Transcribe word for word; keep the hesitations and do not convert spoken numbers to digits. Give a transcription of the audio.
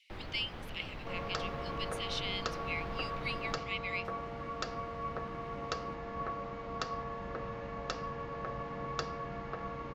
For things, I have a package of open sessions where you bring your primary...